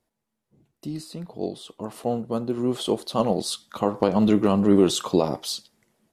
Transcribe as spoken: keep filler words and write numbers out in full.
These sinkholes are formed when the roofs of tunnels carved by underground rivers collapse.